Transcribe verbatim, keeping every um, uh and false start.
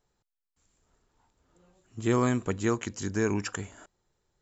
делаем поделки три дэ ручкой